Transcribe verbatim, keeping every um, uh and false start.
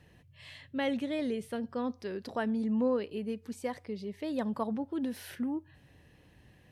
Malgré les cinquante-trois mille mots et des poussières que j'ai fait, il y a encore beaucoup de flou.